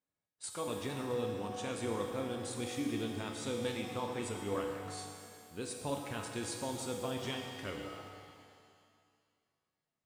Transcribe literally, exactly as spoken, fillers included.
Scholar General, and watch as your opponents wish you didn't have so many copies of your axe. This podcast is sponsored by Jack Cola.